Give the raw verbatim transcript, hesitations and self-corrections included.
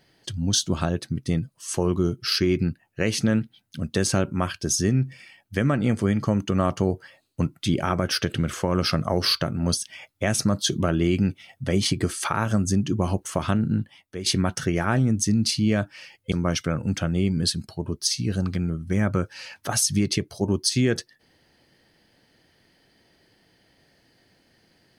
musst du halt mit den Folgeschäden rechnen. Und deshalb macht es Sinn, wenn man irgendwo hinkommt, Donato, und die Arbeitsstätte mit Feuerlöschern ausstatten muss, erstmal zu überlegen, welche Gefahren sind überhaupt vorhanden, welche Materialien sind hier, zum Beispiel ein Unternehmen ist im produzierenden Gewerbe, was wird hier produziert?